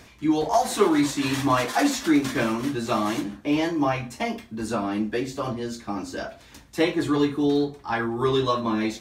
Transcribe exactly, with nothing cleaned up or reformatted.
You will also receive my ice cream cone design and my tank design based on his concept. Tank is really cool. I really love my ice